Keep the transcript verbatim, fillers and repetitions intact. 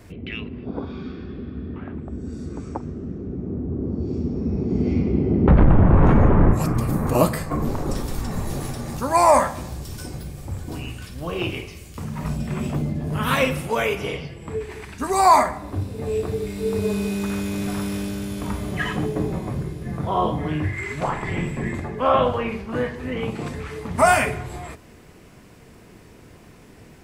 What the fuck? Gerard! We've waited. I've waited. Gerard! Always watching. Always listening. Hey!